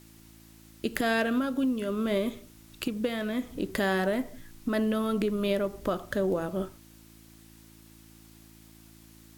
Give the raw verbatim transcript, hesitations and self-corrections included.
I kare ma gunyumme ki bene i kare ma nongo gimito poke woko.